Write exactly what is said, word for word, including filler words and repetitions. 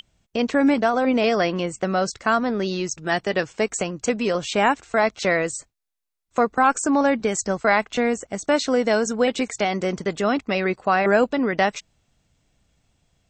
Intramedullary nailing is the most commonly used method of fixing tibial shaft fractures. For proximal or distal fractures, especially those which extend into the joint, may require open reduction.